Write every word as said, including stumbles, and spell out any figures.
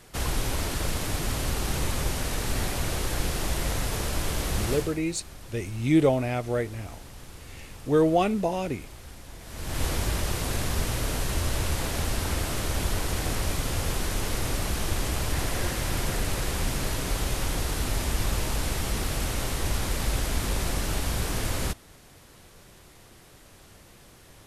Liberties that you don't have right now. We're one body.